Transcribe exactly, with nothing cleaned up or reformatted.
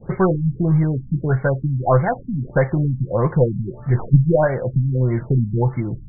For mentioning here with super effective, I was actually expecting okay, the C G I apparently is pretty bulky.